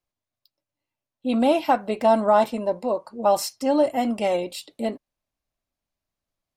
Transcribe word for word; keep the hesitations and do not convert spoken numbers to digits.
He may have begun writing the book while still engaged in